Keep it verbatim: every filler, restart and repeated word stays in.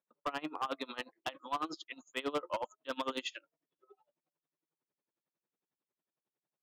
The prime argument advanced in favor of demolition.